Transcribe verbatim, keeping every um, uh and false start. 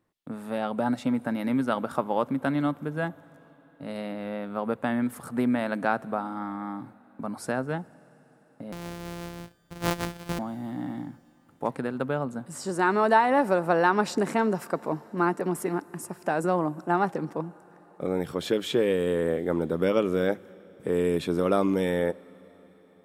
והרבה אנשים מתעניינים בזה, הרבה חברות מתעניינות בזה, והרבה פעמים מפחדים לגעת בנושא הזה. פה כדי לדבר על זה. שזה היה מאוד high level, אבל למה שניכם דווקא פה? מה אתם עושים? אסף, תעזור לו. למה אתם פה? אז אני חושב שגם נדבר על זה, שזה עולם